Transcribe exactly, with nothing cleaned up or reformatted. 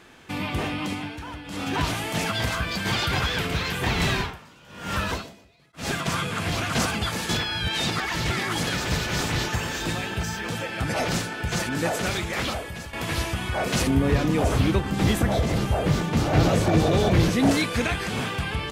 天の闇を鋭く切り裂き、なす者をみじんに砕く。